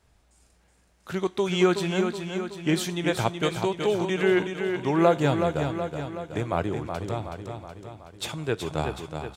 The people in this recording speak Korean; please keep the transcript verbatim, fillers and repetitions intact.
그리고 또 이어지는 예수님의 답변도 또 우리를 놀라게 합니다. 내 말이 옳도다, 참되도다.